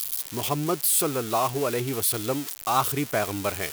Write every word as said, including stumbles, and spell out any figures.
محمد صلی اللہ علیہ وسلم آخری پیغمبر ہیں۔